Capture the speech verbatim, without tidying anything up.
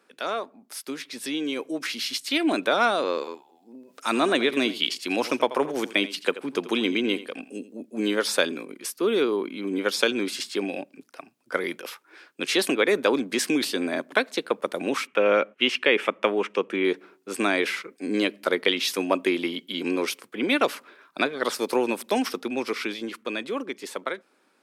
Да, с точки зрения общей системы, да, она, наверное, есть. И можно попробовать найти какую-то более-менее универсальную историю и универсальную систему там, грейдов. Но, честно говоря, это довольно бессмысленная практика, потому что весь кайф от того, что ты знаешь некоторое количество моделей и множество примеров, она как раз вот ровно в том, что ты можешь из них понадергать и собрать